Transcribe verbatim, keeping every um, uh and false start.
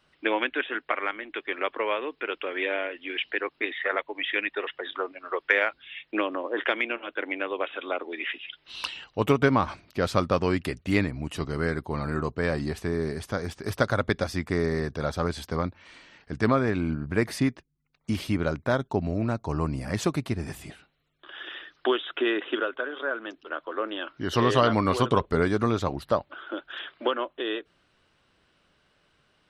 De momento es el Parlamento quien lo ha aprobado, pero todavía yo espero que sea la Comisión y todos los países de la Unión Europea. No, no, el camino no ha terminado, va a ser largo y difícil. Otro tema que ha saltado hoy que tiene mucho que ver con la Unión Europea, y este, esta, este, esta carpeta sí que te la sabes, Esteban, el tema del Brexit y Gibraltar como una colonia. ¿Eso qué quiere decir? Pues que Gibraltar es realmente una colonia. Y eso lo eh, sabemos nosotros, pero a ellos no les ha gustado. Bueno, eh...